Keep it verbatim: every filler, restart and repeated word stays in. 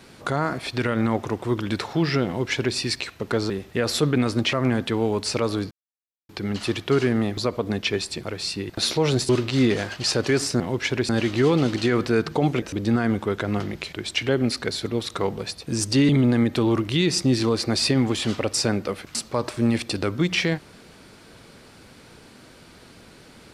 Федеральный округ выглядит хуже общероссийских показателей. И особенно сравнивать его вот сразу с территориями в западной части России. Сложность металлургия и, соответственно, общероссийские регионы, где вот этот комплекс динамику экономики, то есть Челябинская, Свердловская область. Здесь именно металлургия снизилась на семь-восемь процентов. Спад в нефтедобыче.